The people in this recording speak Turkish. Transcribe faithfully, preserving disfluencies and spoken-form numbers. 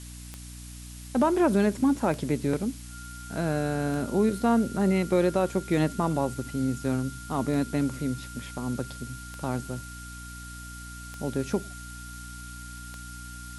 Ya ben biraz yönetmen takip ediyorum. Ee, o yüzden hani böyle daha çok yönetmen bazlı film izliyorum. Aa, bu yönetmenin bu filmi çıkmış falan bakayım tarzı oluyor. Çok